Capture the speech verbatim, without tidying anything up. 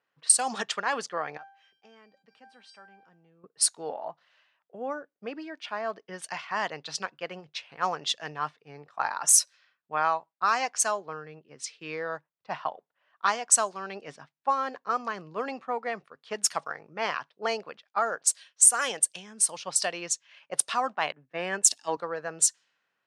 so much when I was growing up, and the kids are starting a new school. Or maybe your child is ahead and just not getting challenged enough in class. Well, I X L Learning is here to help. I X L Learning is a fun online learning program for kids covering math, language, arts, science, and social studies. It's powered by advanced algorithms.